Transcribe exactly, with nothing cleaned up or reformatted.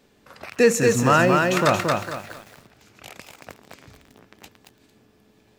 This is my truck.